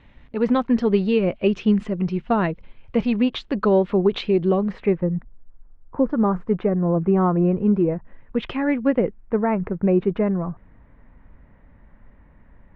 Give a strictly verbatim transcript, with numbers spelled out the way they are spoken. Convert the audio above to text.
It was not until the year eighteen seventy-five that he reached the goal for which he had long striven, Quartermaster General of the Army in India, which carried with it the rank of Major General.